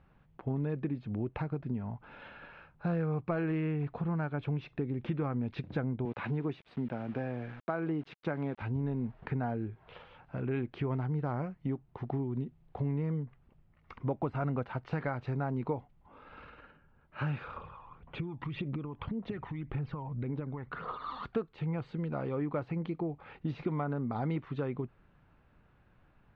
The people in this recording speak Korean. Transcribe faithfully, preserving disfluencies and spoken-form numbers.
보내드리지 못하거든요. 아유, 빨리 코로나가 종식되길 기도하며 직장도 다니고 싶습니다. 네, 빨리 직장에 다니는 그날을 기원합니다. 육구구공 님, 먹고 사는 것 자체가 재난이고, 아휴, 주 부식으로 통째 구입해서 냉장고에 가득 쟁였습니다. 여유가 생기고 이 시간만은 마음이 부자이고